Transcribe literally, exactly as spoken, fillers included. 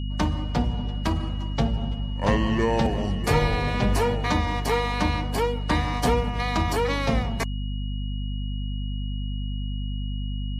alone.